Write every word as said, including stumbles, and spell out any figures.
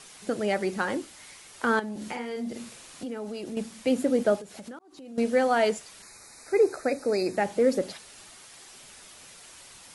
consistently every time. Um, and, you know, we, we basically built this technology, and we realized pretty quickly that there's a